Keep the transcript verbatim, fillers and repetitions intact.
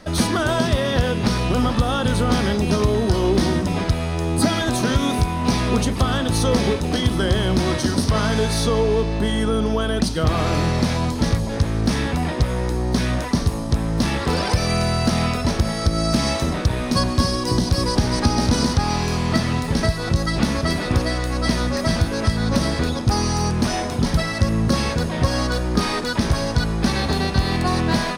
my head when my blood is running cold. Tell me the truth, would you find it so appealing? Would you find it so appealing when it's gone?